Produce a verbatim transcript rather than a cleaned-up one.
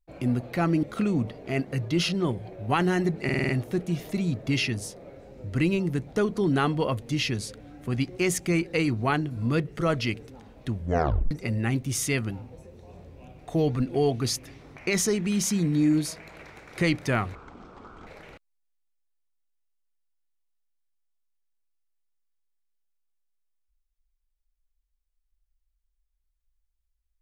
in the coming include an additional one hundred thirty-three dishes, bringing the total number of dishes for the S K A one mid project to one hundred ninety-seven. Corbin August, S A B C News, Cape Town.